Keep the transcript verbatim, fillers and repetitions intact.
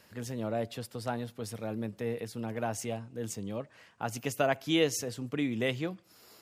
que el Señor ha hecho estos años, pues realmente es una gracia del Señor. Así que estar aquí es, es un privilegio.